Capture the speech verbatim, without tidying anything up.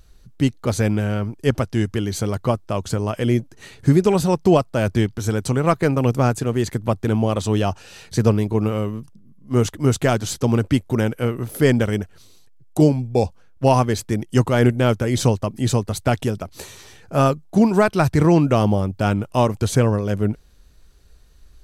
pikkasen epätyypillisellä kattauksella, eli hyvin tuollaisella tuottajatyyppisellä, että se oli rakentanut, että vähän, että siinä on viisikymmentä wattinen marsu ja sitten on niin kuin myös, myös käytössä tuommoinen pikkuinen Fenderin kombo vahvistin, joka ei nyt näytä isolta, isolta stackilta. Uh, kun Ratt lähti rundaamaan tämän Out of the Cellar-levyn,